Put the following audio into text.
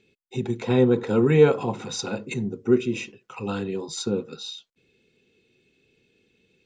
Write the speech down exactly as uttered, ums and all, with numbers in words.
He became a career officer in the British Colonial Service.